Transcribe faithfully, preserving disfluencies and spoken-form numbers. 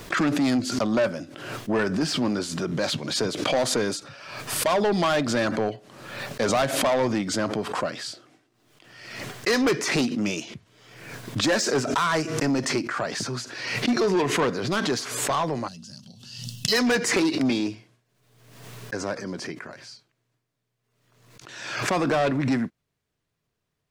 Corinthians eleven, where this one is the best one. It says, Paul says, follow my example as I follow the example of Christ. Imitate me just as I imitate Christ. So he goes a little further. It's not just follow my example. Imitate me as I imitate Christ. Father God, we give you